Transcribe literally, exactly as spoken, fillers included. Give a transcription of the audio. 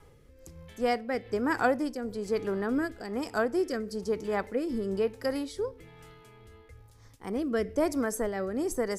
ત્યારબાદ તેમાં અડધી ચમચી જેટલું નમક અને અડધી ચમચી જેટલી આપણે હિંગ એડ કરીશું અને બધા જ મસાલાઓને સરસ